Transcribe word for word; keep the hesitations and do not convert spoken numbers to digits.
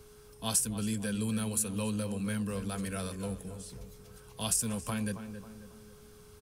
Austin believed that Luna was a low-level member of La Mirada Locals. Austin opined that